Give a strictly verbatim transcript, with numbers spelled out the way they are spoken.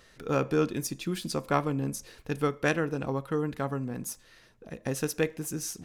uh, build institutions of governance that work better than our current governments. I, I suspect this is